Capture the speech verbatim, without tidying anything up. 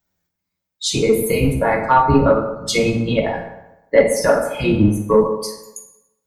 She is saved by a copy of "Jane Eyre" that starts Hades' boat.